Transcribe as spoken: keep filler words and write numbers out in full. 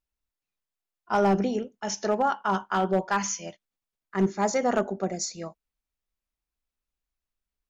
A l'abril es troba a Albocàsser, en fase de recuperació.